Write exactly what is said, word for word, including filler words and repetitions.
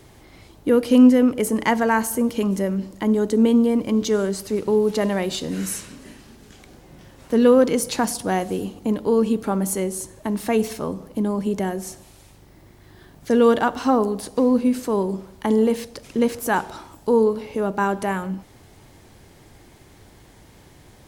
Your kingdom is an everlasting kingdom, and your dominion endures through all generations. The Lord is trustworthy in all he promises, and faithful in all he does. The Lord upholds all who fall, and lift, lifts up all who are bowed down.